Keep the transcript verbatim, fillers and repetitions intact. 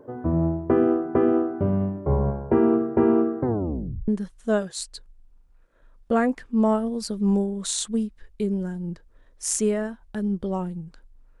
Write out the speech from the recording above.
The thirst. Blank miles of moor sweep inland, sere and blind.